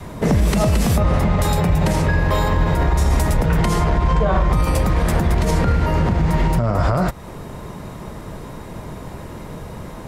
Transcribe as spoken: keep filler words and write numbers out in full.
Ага.